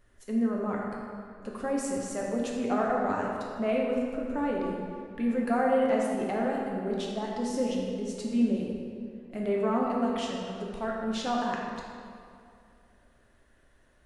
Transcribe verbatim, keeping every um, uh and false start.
In the remark, the crisis at which we are arrived may, with propriety, be regarded as the era in which that decision is to be made, and a wrong election of the part we shall act